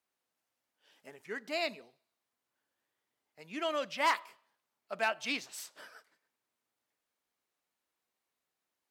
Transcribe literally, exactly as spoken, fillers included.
And if you're Daniel and you don't know jack about Jesus,